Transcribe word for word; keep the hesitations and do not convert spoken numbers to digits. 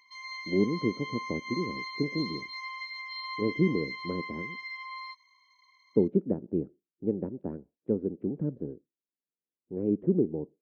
Muốn Thư khóc hét to chín ngày trong cung điện. Ngày thứ mười mai táng, tổ chức đạm tiệc nhân đám tang cho dân chúng tham dự. Ngày thứ mười một